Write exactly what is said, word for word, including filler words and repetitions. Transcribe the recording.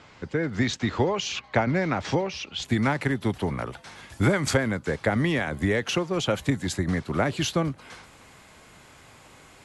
Δυστυχώς κανένα φως στην άκρη του τούνελ. Δεν φαίνεται καμία διέξοδος αυτή τη στιγμή τουλάχιστον